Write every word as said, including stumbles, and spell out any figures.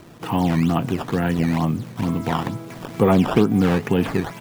column, not just dragging on, on the bottom. But I'm certain there are places